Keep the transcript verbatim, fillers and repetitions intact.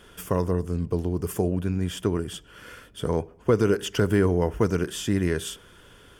further than below the fold in these stories. So whether it's trivial or whether it's serious,